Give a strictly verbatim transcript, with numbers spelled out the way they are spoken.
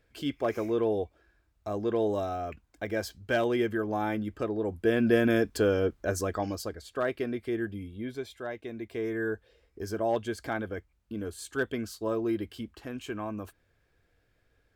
keep like a little, a little, uh, I guess, belly of your line. You put a little bend in it to, as like almost like a strike indicator. Do you use a strike indicator? Is it all just kind of a, you know, stripping slowly to keep tension on the